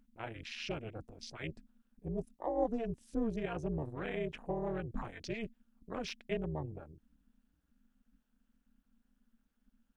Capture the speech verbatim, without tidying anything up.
I shuddered at the sight, and with all the enthusiasm of rage, horror, and piety, rushed in among them.